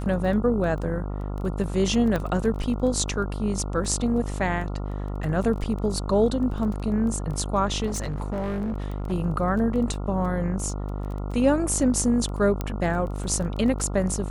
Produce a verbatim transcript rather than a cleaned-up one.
November weather with the vision of other people's turkeys bursting with fat and other people's golden pumpkins and squashes and corn being garnered into barns, the young Simpsons groped about for some inexpensive